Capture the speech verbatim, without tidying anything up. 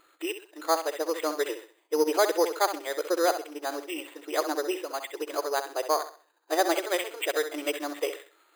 deep and crossed by several stone bridges. It will be hard to force a crossing here, but further up it can be done with ease, since we outnumber Lee so much that we can overlap him by far. I have my information from Shepard, and he makes no mistakes.